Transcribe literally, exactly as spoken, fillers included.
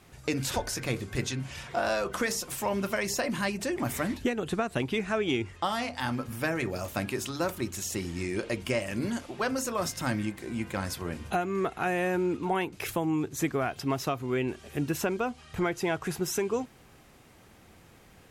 Intoxicated Pigeon. Uh, Chris from The Very Same. How you doing, my friend? Yeah, not too bad, thank you. How are you? I am very well, thank you. It's lovely to see you again. When was the last time you you guys were in? Um, I, um Mike from Ziggurat and myself were in in December, promoting our Christmas single.